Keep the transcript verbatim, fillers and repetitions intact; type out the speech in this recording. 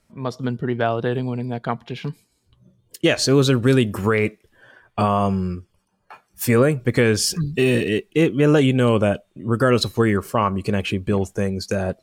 Must have been pretty validating winning that competition. Yes, it was a really great um, feeling because mm-hmm. it, it, it let you know that regardless of where you're from, you can actually build things that